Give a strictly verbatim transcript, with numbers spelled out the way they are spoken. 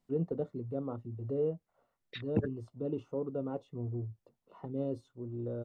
انت داخل الجامعة في البداية، ده بالنسبة لي الشعور ده ما عادش موجود. الحماس